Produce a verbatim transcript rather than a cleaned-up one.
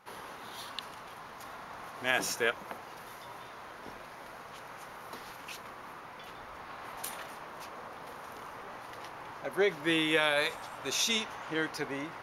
Mass step. I've rigged the, uh, the sheet here to the